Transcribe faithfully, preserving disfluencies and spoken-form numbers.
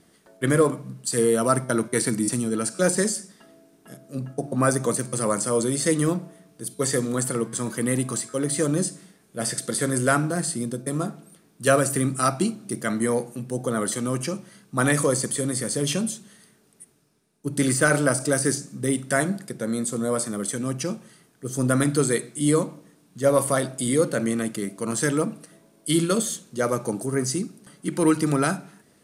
Primero se abarca lo que es el diseño de las clases, un poco más de conceptos avanzados de diseño, después se muestra lo que son genéricos y colecciones, las expresiones lambda, siguiente tema, Java Stream A P I, que cambió un poco en la versión ocho, manejo de excepciones y assertions, utilizar las clases datetime, que también son nuevas en la versión ocho, los fundamentos de I O, Java File I O, también hay que conocerlo, hilos, Java Concurrency, y por último la